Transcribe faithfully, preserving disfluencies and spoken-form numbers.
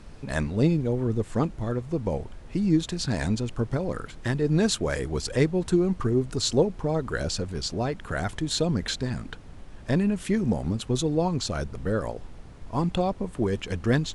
and leaning over the front part of the boat, he used his hands as propellers, and in this way was able to improve the slow progress of his light craft to some extent, and in a few moments was alongside the barrel, on top of which a drenched